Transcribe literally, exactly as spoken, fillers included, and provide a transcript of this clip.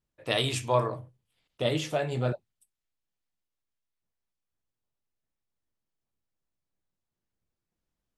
تعيش بره. تعيش في انهي بلد؟